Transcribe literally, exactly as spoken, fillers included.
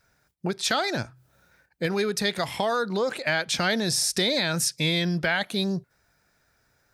with China. And we would take a hard look at China's stance in backing